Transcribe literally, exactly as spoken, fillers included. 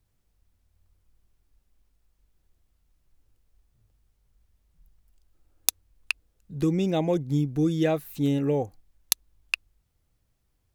Domi nga mo gbi bo ya fien lɔ.